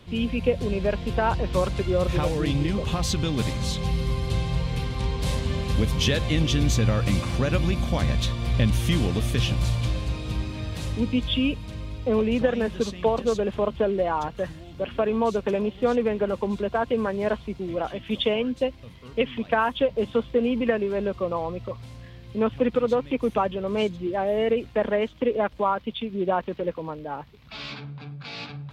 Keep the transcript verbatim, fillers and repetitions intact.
scientifiche, università e forze di ordine. Powering new possibilities. With jet engines that are incredibly quiet and fuel efficient. U T C è un leader nel supporto delle forze alleate per fare in modo che le missioni vengano completate in maniera sicura, efficiente, efficace e sostenibile a livello economico. I nostri prodotti equipaggiano mezzi aerei, terrestri e acquatici guidati o telecomandati.